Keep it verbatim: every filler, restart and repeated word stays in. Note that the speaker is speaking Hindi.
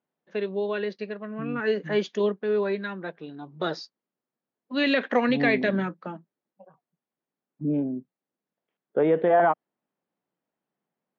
फिर वो वाले स्टिकर बनवाना, हम्म, स्टोर पे भी वही नाम रख लेना बस, वो इलेक्ट्रॉनिक आइटम है आपका। हम्म तो ये तो यार